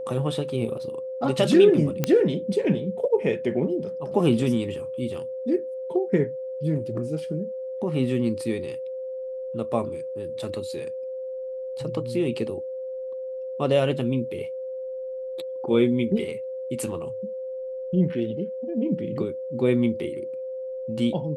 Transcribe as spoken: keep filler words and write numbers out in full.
解放した企業はそう。あ、で、ちゃんと民兵まで。じゅうにん ?じゅうにん 公平ってごにんだった。あ、公平じゅうにんいるじゃん。いいじゃん。え公平じゅうにんって珍しくね。公平じゅうにん強いね。ナパーム、うん、ちゃんと強い。ちゃんと強いけど、まあ、で、あれじゃん、民兵。ごえん民兵。いつもの。民兵いるあれ民兵いる ?ご 円民兵いる。D。